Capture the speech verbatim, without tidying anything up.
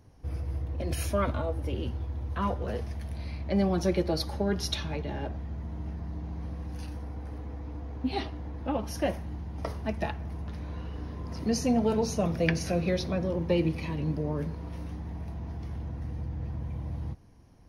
in front of the outlet. And then once I get those cords tied up, yeah, that looks good, like that. It's missing a little something, so here's my little baby cutting board.